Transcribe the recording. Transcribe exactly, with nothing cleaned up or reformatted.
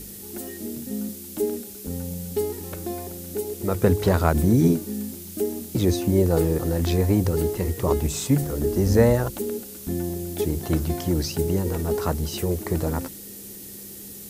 Je m'appelle Pierre Rabhi. Je suis né dans le, en Algérie, dans les territoires du sud, dans le désert. J'ai été éduqué aussi bien dans ma tradition que dans la